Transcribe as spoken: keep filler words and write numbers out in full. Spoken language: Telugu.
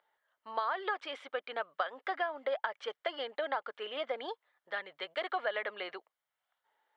మాల్లో చేసిపెట్టిన బంకగా ఉండే ఆ చెత్త ఏంటో నాకు తెలియదని దాని దగ్గరకు వెళ్లడం లేదు.